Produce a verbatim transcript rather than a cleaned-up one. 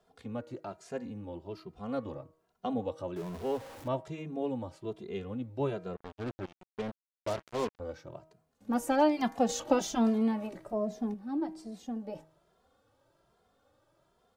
қимати аксари ин молҳо шубҳа надоранд, аммо ба қавли онҳо мавқеи молу маҳсулоти эронӣ бояд дар режим барқарор карда шавад. масалан ина қошиқошон, ина вилкаошон, ҳама чизшон бе